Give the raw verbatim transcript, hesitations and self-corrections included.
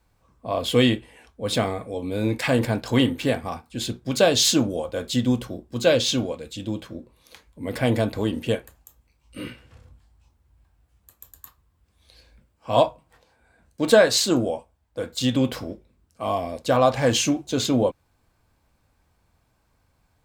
啊，所以我想我们看一看投影片哈，就是不再是我的基督徒，不再是我的基督徒。我们看一看投影片。好，不再是我的基督徒啊，加拉太书，这是我